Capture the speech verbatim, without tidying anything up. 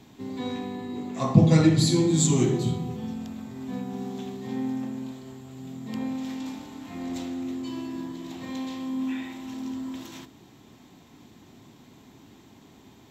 Apocalipse um, dezoito.